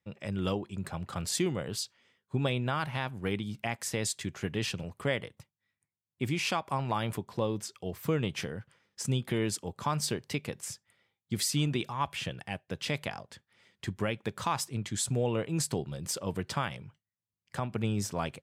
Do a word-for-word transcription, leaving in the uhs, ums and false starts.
and low-income consumers who may not have ready access to traditional credit. If you shop online for clothes or furniture, sneakers or concert tickets, you've seen the option at the checkout to break the cost into smaller installments over time. Companies like